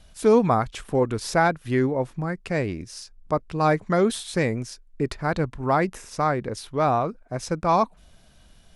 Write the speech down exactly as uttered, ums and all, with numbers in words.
So much for the sad view of my case. But like most things, it had a bright side as well as a dark one.